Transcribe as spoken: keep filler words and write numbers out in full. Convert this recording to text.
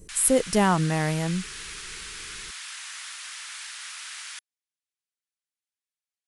Sit down, Marion.